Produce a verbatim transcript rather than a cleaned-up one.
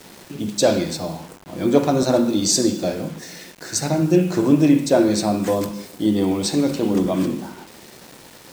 입장에서 영접하는 사람들이 있으니까요. 그 사람들, 그분들 입장에서 한번 이 내용을 생각해 보려고 합니다.